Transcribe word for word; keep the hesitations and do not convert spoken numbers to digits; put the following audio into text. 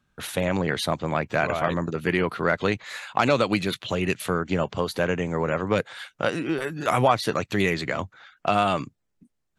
family or something like that, right. if I remember the video correctly. I know that we just played it for, you know, post editing or whatever, but uh, I watched it like three days ago. Um,